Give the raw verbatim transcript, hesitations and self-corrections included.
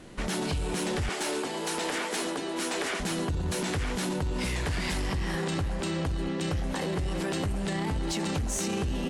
I never think that you can see.